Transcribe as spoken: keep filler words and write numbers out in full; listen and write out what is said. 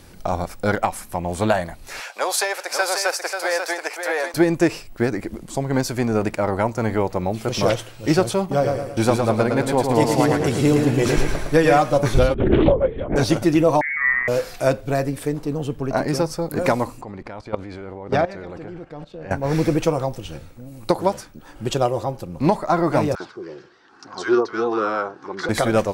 af, eraf van onze lijnen. nul zeventig zesenzestig tweeëntwintig tweeëntwintig. Ik weet, ik, sommige mensen vinden dat ik arrogant en een grote mond heb. Dat is, juist, dat is, is dat zo? Ja, ja, ja. Dus dan, dan ben ik net zoals nog een Ik heel de midden. Ja, ja, dat is een ziekte die nogal uh, uitbreiding vindt in onze politiek. Ah, is dat zo? Ik kan nog communicatieadviseur worden, ja, natuurlijk. Ja, je hebt een nieuwe kans, ja. Maar we moeten een beetje arroganter zijn. Toch wat? Een beetje arroganter nog. Nog arroganter? Ja, ja. Als u dat wil, uh, dan wist u dat al.